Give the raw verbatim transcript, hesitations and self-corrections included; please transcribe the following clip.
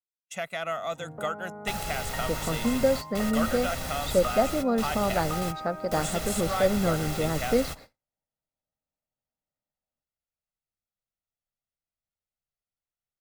Check out our other Gartner ThinkCast conversations. خواهیم داشت ضمن اینکه شدت بارش‌ها برای امشب که در حد هشدار نارنجی هستش